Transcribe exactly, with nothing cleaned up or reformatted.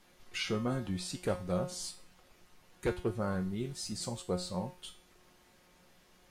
Chemin du Sicardas, quatre-vingt-un mille six cent soixante